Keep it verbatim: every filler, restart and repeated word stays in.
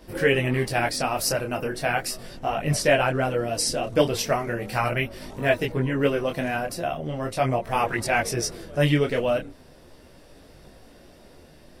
creating a new tax to offset another tax. Uh, instead, I'd rather us uh, build a stronger economy. And I think when you're really looking at, uh, when we're talking about property taxes, I think you look at what